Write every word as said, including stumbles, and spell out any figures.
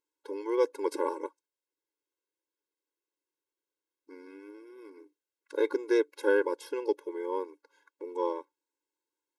동물 같은 거 잘 알아? 음. 아니 근데 잘 맞추는 거 보면 뭔가